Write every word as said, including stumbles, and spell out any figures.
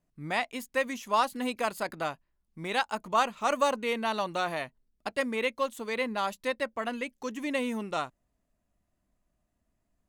ਮੈਂ ਇਸ 'ਤੇ ਵਿਸ਼ਵਾਸ ਨਹੀਂ ਕਰ ਸਕਦਾ! ਮੇਰਾ ਅਖ਼ਬਾਰ ਹਰ ਵਾਰ ਦੇਰ ਨਾਲ ਆਉਂਦਾ ਹੈ, ਅਤੇ ਮੇਰੇ ਕੋਲ ਸਵੇਰੇ ਨਾਸ਼ਤੇ ਅਤੇ ਪੜ੍ਹਨ ਲਈ ਕੁਝ ਵੀ ਨਹੀਂ ਹੁੰਦਾ।